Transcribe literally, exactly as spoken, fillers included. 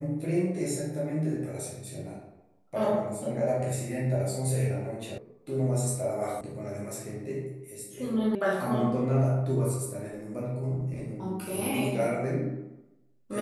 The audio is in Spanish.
enfrente exactamente de Palacio Nacional, para cuando Ok. salga la presidenta a las once de la noche. Tú no vas a estar abajo con la demás gente, Sí, no este, en el balcón. amontonada, tú vas a estar en un balcón, en Ok. un, en un roof garden.